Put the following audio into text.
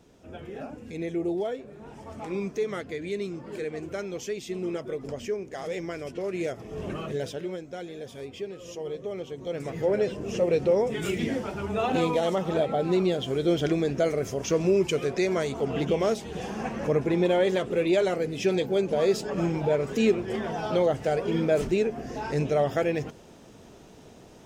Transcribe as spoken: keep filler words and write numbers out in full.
En el Uruguay, en un tema que viene incrementándose y siendo una preocupación cada vez más notoria en la salud mental y en las adicciones, sobre todo en los sectores más jóvenes, sobre todo, y que además que la pandemia, sobre todo en salud mental, reforzó mucho este tema y complicó más. Por primera vez la prioridad, la rendición de cuentas es invertir, no gastar, invertir en trabajar en esto.